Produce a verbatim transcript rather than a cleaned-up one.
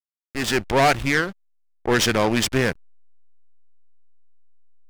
Is it brought here, or has it always been?